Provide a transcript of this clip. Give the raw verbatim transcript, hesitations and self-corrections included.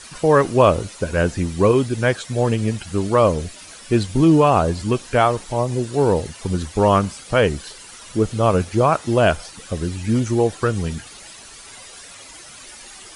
For it was that as he rode the next morning into the Row, his blue eyes looked out upon the world from his bronzed face, with not a jot less of his usual friendliness.